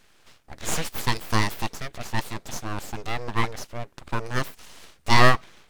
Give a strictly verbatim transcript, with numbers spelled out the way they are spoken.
der Gesichtsfenster ist der typische, als ob du es mal von dem reingespült bekommen hast. Da